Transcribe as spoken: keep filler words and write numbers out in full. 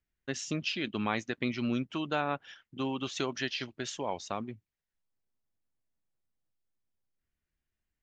nesse sentido, mas depende muito da, do, do seu objetivo pessoal, sabe?